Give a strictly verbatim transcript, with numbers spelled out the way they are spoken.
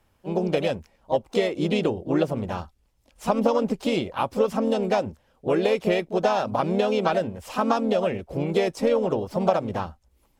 성공되면 업계 일 위로 올라섭니다. 삼성은 특히 앞으로 삼 년간 원래 계획보다 만 명이 많은 사만 명을 공개 채용으로 선발합니다.